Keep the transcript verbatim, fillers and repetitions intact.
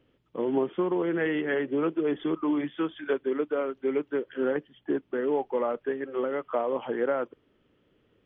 oo Mansuur inay ay dawladdu ay soo dhaweyso sida dawladda dawladda United States bay u ogolaatay in laga qaado xayiraad